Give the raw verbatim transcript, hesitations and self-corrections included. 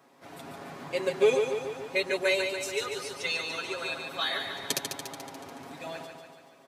In the boot, hidden away and concealed, is a J L audio amplifier.